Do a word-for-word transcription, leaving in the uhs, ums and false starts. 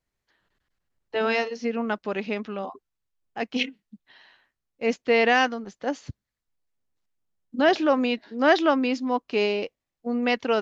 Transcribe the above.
Te voy a decir una, por ejemplo, aquí, este era, ¿dónde estás? No es lo mi- no es lo mismo que un metro